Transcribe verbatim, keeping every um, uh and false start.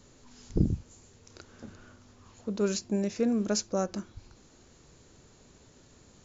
художественный фильм расплата